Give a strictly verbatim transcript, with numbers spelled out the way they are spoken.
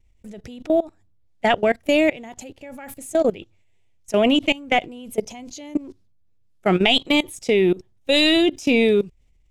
of the people that work there, and I take care of our facility. So anything that needs attention, from maintenance to food to